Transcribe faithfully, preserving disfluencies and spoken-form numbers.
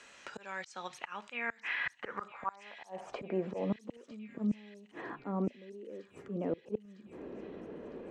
put ourselves out there, that require us to be vulnerable in some way. Um, maybe it's, you know, hitting